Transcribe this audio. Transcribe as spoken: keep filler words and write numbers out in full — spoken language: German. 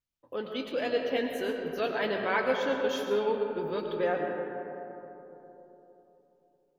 und rituelle Tänze soll eine magische Beschwörung bewirkt werden.